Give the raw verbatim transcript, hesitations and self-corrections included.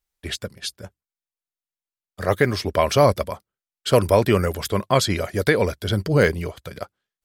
edistämistä. Rakennuslupa on saatava. Se on valtioneuvoston asia ja te olette sen puheenjohtaja.